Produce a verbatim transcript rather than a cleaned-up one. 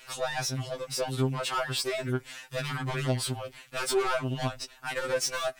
class and hold themselves to a much higher standard than everybody else would. That's what I want. I know that's not